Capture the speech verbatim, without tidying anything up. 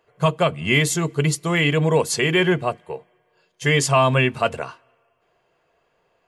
각각 예수 그리스도의 이름으로 세례를 받고 죄 사함을 받으라.